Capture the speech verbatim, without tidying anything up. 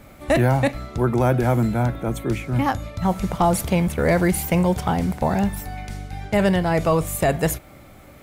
Yeah, we're glad to have him back, that's for sure. Yeah, Healthy Paws came through every single time for us. Evan and I both said this.